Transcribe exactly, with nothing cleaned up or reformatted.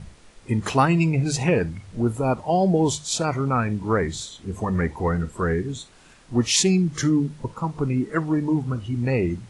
inclining his head with that almost saturnine grace, if one may coin a phrase, which seemed to accompany every movement he made,